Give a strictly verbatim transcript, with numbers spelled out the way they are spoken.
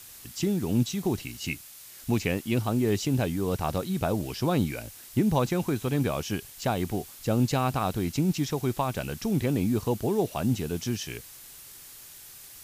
金融机构体系。目前，银行业信贷余额达到一百五十万亿元。银保监会昨天表示，下一步将加大对经济社会发展的重点领域和薄弱环节的支持。